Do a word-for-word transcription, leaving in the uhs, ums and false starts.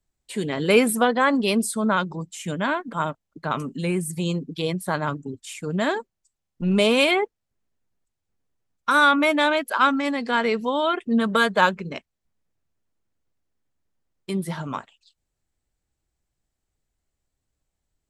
Tjuna, lezvagan gen sonagutjuna, gam lezvin gen sanagutjuna, mer ամենամեծ ամենագարևոր նպատակն է ինձ համար։